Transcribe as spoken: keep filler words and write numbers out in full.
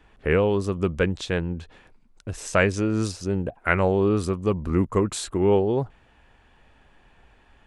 tales of the bench and assizes and annals of the Bluecoat School.